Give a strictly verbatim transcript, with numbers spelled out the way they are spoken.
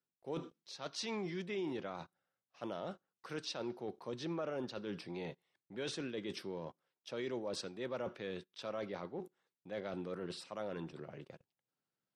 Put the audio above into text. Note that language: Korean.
곧 자칭 유대인이라 하나 그렇지 않고 거짓말하는 자들 중에 몇을 내게 주어 저희로 와서 내 발 앞에 절하게 하고 내가 너를 사랑하는 줄 알게 하라.